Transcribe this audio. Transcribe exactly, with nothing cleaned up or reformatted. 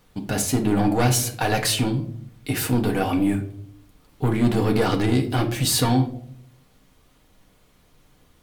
ont passé de l'angoisse à l'action et font de leur mieux. Au lieu de regarder, impuissants,